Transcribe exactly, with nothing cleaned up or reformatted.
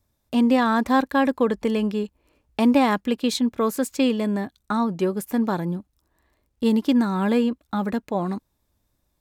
എൻറെ ആധാർ കാർഡ് കൊടുത്തില്ലെങ്കി എൻറെ application process ചെയ്യില്ലെന്ന് ആ ഉദ്യോഗസ്ഥൻ പറഞ്ഞു. എനിക്ക് നാളെയും അവിടെ പോണം.